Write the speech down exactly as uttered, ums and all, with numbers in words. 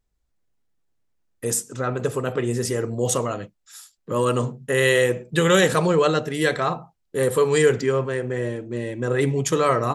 Es, realmente fue una experiencia así hermosa para mí. Pero bueno, eh, yo creo que dejamos igual la trivia acá. Eh, fue muy divertido, me, me, me, me reí mucho, la verdad.